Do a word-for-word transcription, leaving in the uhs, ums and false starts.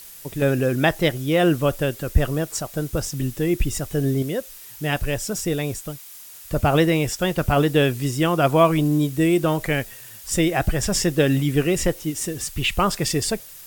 Donc, le, le matériel va te, te permettre certaines possibilités puis certaines limites, mais après ça, c'est l'instinct. Tu as parlé d'instinct, tu as parlé de vision, d'avoir une idée, donc un, c'est après ça, c'est de livrer cette... C'est, puis je pense que c'est ça